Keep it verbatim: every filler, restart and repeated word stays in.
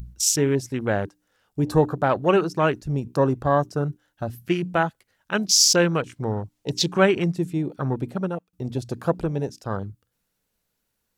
Seriously Red. We talk about what it was like to meet Dolly Parton, her feedback, and so much more. It's a great interview and will be coming up in just a couple of minutes' time.